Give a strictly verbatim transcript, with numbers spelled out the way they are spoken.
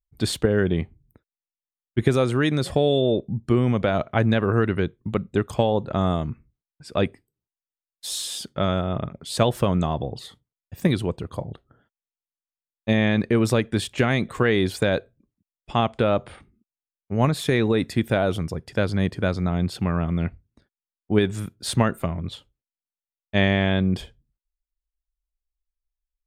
disparity. Because I was reading this whole boom about, I'd never heard of it, but they're called um, like uh, cell phone novels, I think is what they're called. And it was like this giant craze that popped up, I want to say late two thousands, like two thousand eight, two thousand nine, somewhere around there, with smartphones. And